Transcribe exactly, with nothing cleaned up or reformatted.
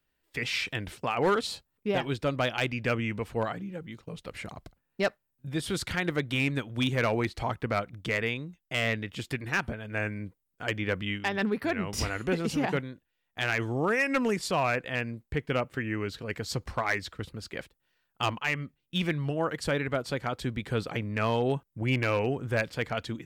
Fish and Flowers. Yeah. That was done by I D W before I D W closed up shop. Yep. This was kind of a game that we had always talked about getting, and it just didn't happen. And then I D W and then we couldn't. You know, went out of business yeah. and we couldn't. And I randomly saw it and picked it up for you as like a surprise Christmas gift. Um, I'm even more excited about Saikatsu because I know, we know that Saikatsu